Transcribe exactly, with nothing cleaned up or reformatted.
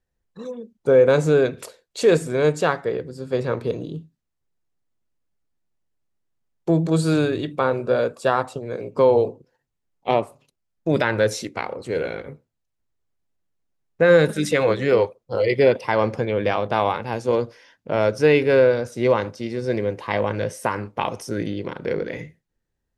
对，但是确实那价格也不是非常便宜，不不是一般的家庭能够呃负担得起吧？我觉得。但是之前我就有和一个台湾朋友聊到啊，他说，呃，这个洗碗机就是你们台湾的三宝之一嘛，对不对？